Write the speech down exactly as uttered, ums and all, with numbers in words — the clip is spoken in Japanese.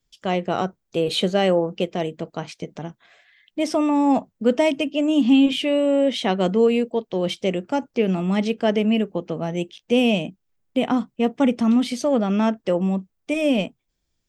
機会があって、取材を受けたりとかしてたら、で、その具体的に編集者がどういうことをしてるかっていうのを間近で見ることができて、で、あ、やっぱり楽しそうだなって思って、